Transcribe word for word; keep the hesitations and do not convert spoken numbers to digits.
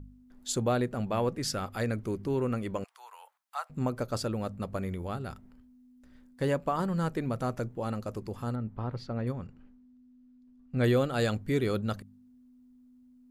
Subalit ang bawat isa ay nagtuturo ng ibang turo at magkakasalungat na paniniwala. Kaya paano natin matatagpuan ang katotohanan para sa ngayon? Ngayon ay ang period na